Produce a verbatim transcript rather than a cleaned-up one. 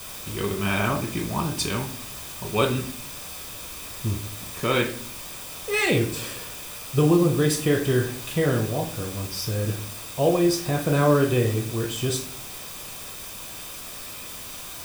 yoga mat out if you wanted to. I wouldn't. Hmm. Could. Hey, the Will and Grace character Karen Walker once said, always half an hour a day where it's just